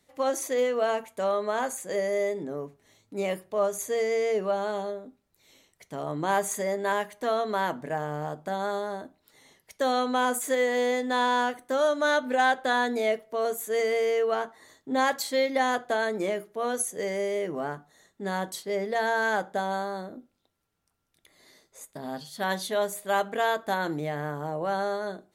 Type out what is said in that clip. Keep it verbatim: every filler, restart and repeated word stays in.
Posyła, kto ma synów, niech posyła. Kto ma syna, kto ma brata, kto ma syna, kto ma brata, niech posyła. Na trzy lata niech posyła, na trzy lata. Starsza siostra brata miała,